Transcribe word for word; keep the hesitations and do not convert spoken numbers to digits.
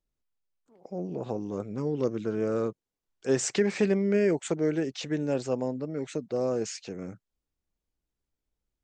Allah Allah, ne olabilir ya? Eski bir film mi yoksa böyle iki binler zamanında mı yoksa daha eski mi?